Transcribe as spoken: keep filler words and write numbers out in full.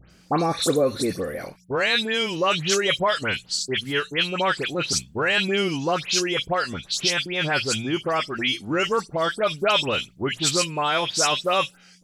I'm off the road here for real. Brand new luxury apartments. If you're in the market, listen. Brand new luxury apartments. Champion has a new property, River Park of Dublin, which is a mile south of